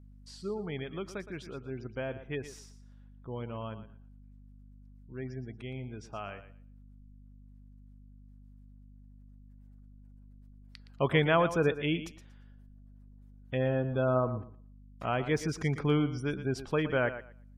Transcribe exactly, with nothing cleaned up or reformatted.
assuming it looks like there's a, there's a bad hiss going on, raising the gain this high. Okay, now it's at an eight, and um, I guess this concludes th this playback